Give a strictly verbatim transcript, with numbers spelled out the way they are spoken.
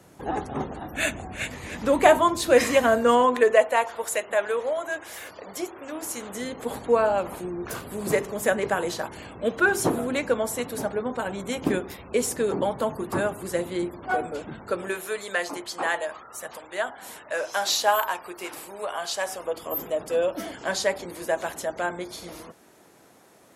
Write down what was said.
Donc avant de choisir un angle d'attaque pour cette table ronde, dites-nous, Cindy, pourquoi vous, vous êtes concernée par les chats. On peut, si vous voulez, commencer tout simplement par l'idée que, est-ce que, en tant qu'auteur, vous avez, comme, comme le veut l'image d'Épinal, ça tombe bien, euh, un chat à côté de vous, un chat sur votre ordinateur, un chat qui ne vous appartient pas, mais qui vous